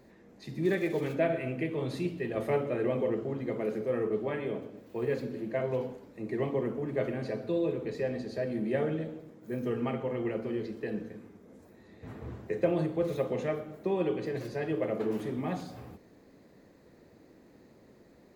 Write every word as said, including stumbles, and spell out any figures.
Si tuviera que comentar en qué consiste la oferta del Banco República para el sector agropecuario, podría simplificarlo en que el Banco República financia todo lo que sea necesario y viable dentro del marco regulatorio existente. Estamos dispuestos a apoyar todo lo que sea necesario para producir más